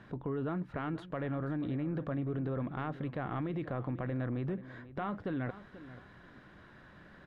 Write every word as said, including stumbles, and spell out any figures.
குழுதான் France படையினருடன் இணைந்து பணிபுரிந்து வரும் ஆப்பிரிக்கா அமைதி காக்கும் படையினர் மீது தாக்குதல் நட